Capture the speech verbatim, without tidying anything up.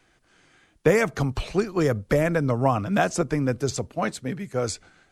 They have completely abandoned the run, and that's the thing that disappoints me because